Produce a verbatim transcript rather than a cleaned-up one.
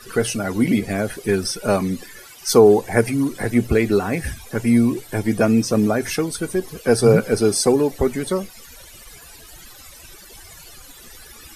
The question I really have is, um, so have you have you played live? Have you have you done some live shows with it as a mm-hmm. as a solo producer?